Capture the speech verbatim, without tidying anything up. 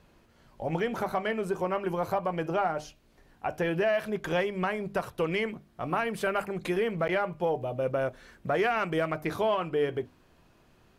אומרים חכמינו זיכרונם לברכה במדרש, אתה יודע איך נקראים מים תחתונים? המים שאנחנו מכירים בים פה, ב- ב- ב- בים, בים התיכון, ב- ב-